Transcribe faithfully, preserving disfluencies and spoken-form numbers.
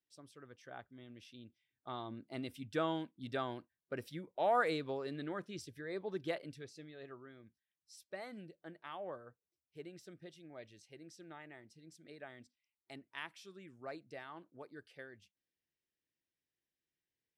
some sort of a TrackMan machine. Um, and if you don't, you don't. But if you are able, in the Northeast, if you're able to get into a simulator room, spend an hour hitting some pitching wedges, hitting some nine irons, hitting some eight irons, and actually write down what your carriage